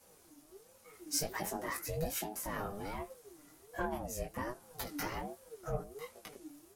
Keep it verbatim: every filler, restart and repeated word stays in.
Ces présentations des films saoul organisés par Total Group.